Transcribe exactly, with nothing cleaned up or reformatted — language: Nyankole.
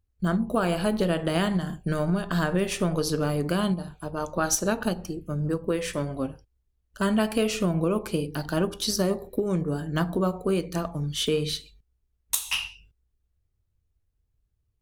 Namukwaya Hajara Diana n'omwe aha beeshongozi ba Uganda abakwasire akati omu by'okweshongora kandi akeeshongoro ke akarikukizayo kukundwa n'akuba kweta omusheeshe.